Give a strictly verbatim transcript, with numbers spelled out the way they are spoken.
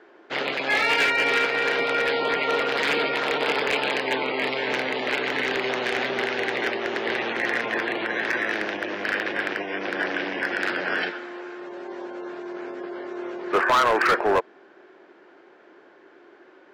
The final trickle of